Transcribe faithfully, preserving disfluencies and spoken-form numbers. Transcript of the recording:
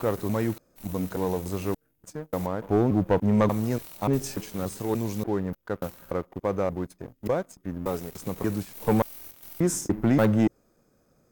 Карту мою банковала в заживайте, а мать полгу поп не мог мне, а мне точно срок нужно понять, как раку пода будете. Бать, пить базник, снапредусь, помогись и помоги.